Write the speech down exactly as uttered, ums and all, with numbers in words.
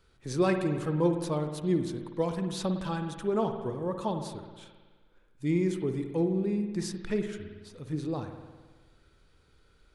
His liking for Mozart's music brought him sometimes to an opera or a concert. These were the only dissipations of his life.